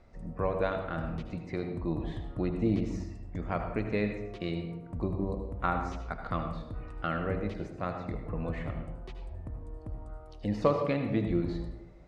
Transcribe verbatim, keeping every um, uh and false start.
broader and detailed goals. With this, you have created a Google Ads account and ready to start your promotion. In subsequent videos,